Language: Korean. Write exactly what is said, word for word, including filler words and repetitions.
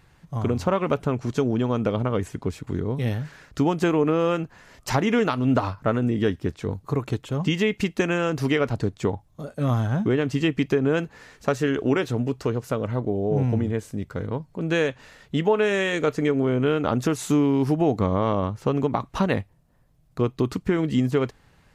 그런 어. 철학을 바탕으로 국정을 운영한다가 하나가 있을 것이고요. 예. 두 번째로는 자리를 나눈다라는 얘기가 있겠죠. 그렇겠죠. 디제이피 때는 두 개가 다 됐죠. 어, 예. 왜냐하면 디제이피 때는 사실 오래 전부터 협상을 하고 음. 고민했으니까요. 그런데 이번에 같은 경우에는 안철수 후보가 선거 막판에 그것도 투표용지 인쇄가